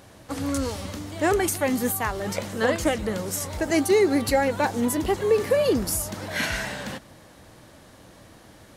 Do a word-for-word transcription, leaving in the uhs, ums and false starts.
No one makes friends with salad no. or treadmills. But they do with giant buttons and peppermint creams.